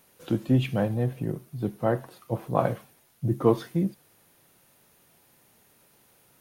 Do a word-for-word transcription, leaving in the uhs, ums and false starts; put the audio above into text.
to teach my nephew the facts of life, because he's